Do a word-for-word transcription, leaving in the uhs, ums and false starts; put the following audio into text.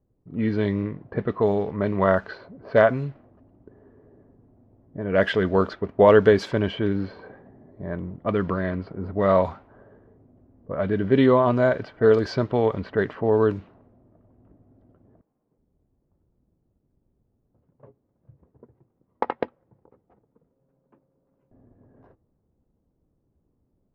using typical Minwax satin, and it actually works with water-based finishes and other brands as well. But I did a video on that. It's fairly simple and straightforward.